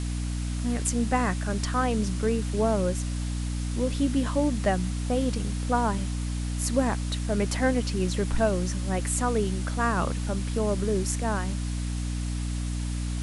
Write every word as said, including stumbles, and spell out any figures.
glancing back on time's brief woes, will he behold them fading fly, swept from eternity's repose like sullying cloud from pure blue sky?